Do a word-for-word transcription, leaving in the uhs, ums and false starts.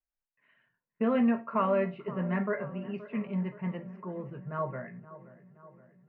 Billanook College is a member of the Eastern Independent Schools of Melbourne.